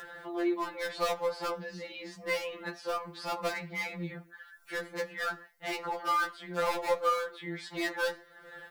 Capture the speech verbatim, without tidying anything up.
Labeling yourself with some disease name that some somebody gave you. If your ankle hurts, your elbow hurts, your skin hurts,